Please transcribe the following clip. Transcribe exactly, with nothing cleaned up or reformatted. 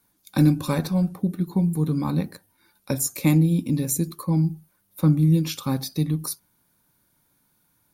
Einem breiteren Publikum wurde Malek als Kenny in der Sitcom "Familienstreit de Luxe"